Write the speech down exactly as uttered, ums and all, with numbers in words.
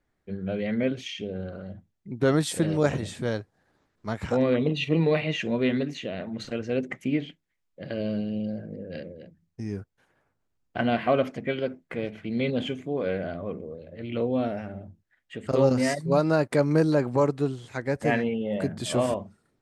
ما بيعملش. ده مش فيلم وحش آه، فعلا. معاك هو حق. ما بيعملش فيلم وحش وما بيعملش مسلسلات كتير. آه، ايوه. انا هحاول افتكر لك فيلمين اشوفه، آه، اللي هو شفتهم خلاص، يعني. وانا اكمل لك برضو الحاجات اللي يعني ممكن تشوفها. اه